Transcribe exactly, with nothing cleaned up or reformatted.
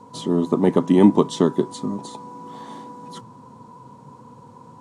that make up the input circuit. So it's